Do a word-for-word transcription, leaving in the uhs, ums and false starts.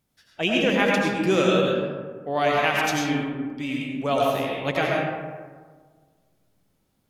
I either have to be good or I have to be wealthy. Like I,